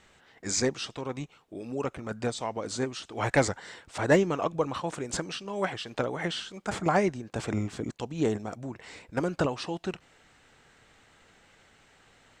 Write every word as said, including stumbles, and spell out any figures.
ازاي بالشطاره دي وامورك الماديه صعبه ازاي بالشطارة وهكذا. فدايما اكبر مخاوف الانسان مش ان هو وحش، انت لو وحش انت في العادي، انت في ال- في الطبيعي المقبول، انما انت لو شاطر